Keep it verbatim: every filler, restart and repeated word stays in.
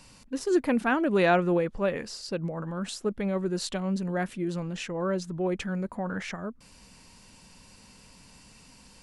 "This is a confoundedly out-of-the-way place," said Mortimer, slipping over the stones and refuse on the shore as the boy turned the corner sharp.